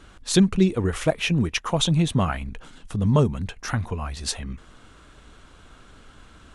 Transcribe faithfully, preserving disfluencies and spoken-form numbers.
simply a reflection which, crossing his mind, for the moment tranquilizes him.